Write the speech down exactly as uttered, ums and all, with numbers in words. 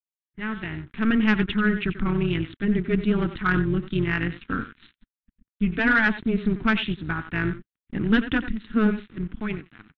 Now then, come and have a turn at your pony and spend a good deal of time looking at his spurts. You'd better ask me some questions about them, and lift up his hooves and point at them.